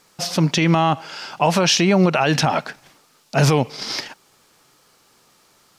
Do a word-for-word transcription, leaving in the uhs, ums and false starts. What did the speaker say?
zum Thema Auferstehung und Alltag. Also